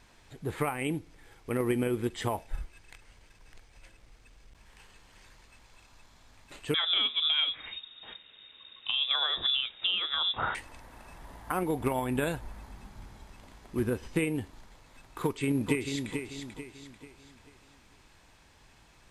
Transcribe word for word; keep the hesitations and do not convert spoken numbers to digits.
the frame when I remove the top. Angle grinder with a thin cutting disc.